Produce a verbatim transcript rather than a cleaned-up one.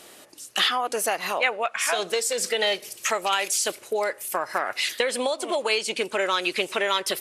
How does that help? Yeah, what, so this is going to provide support for her. There's multiple ways you can put it on. You can put it on to